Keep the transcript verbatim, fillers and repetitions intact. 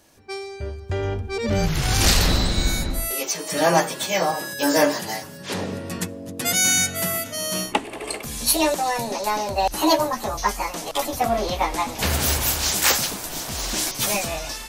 이게 참 드라마틱해요. 여자는 달라요. 칠 년 동안 만나는데 세네 번밖에 못 봤다는데 현실적으로 이해가 안 가는 거예요. 네네.